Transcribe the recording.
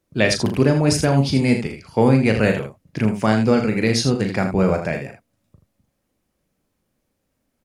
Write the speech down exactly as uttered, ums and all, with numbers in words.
La escultura muestra a un jinete, joven guerrero, triunfando al regreso del campo de batalla.